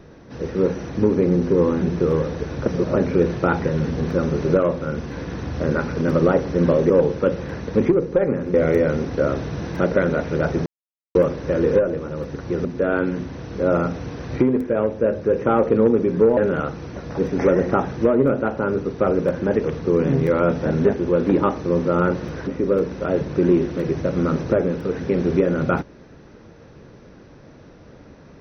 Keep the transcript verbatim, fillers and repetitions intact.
If we're moving into, into a couple of centuries back in, in terms of development, and actually never liked symbol goals. But when she was pregnant in the area, and uh, my parents actually got divorced fairly early when I was six years old, and uh, she really felt that the child can only be born. Uh, this is where the tough, well, you know, at that time this was probably the best medical school in Europe, and this is where the hospitals are. She was, I believe, maybe seven months pregnant, so she came to Vienna back.